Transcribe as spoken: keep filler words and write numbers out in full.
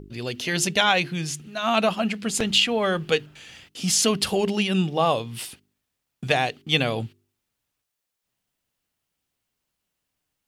Like, here's a guy who's not one hundred percent sure, but he's so totally in love that, you know,